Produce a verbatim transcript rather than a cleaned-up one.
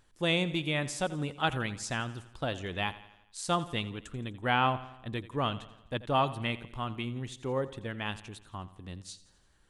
Flame began suddenly uttering sounds of pleasure, that something between a growl and a grunt that dogs make upon being restored to their master's confidence.